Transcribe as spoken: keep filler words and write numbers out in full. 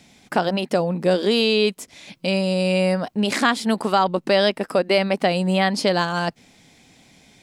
קרנית ההונגרית, ניחשנו כבר בפרק הקודם את העניין של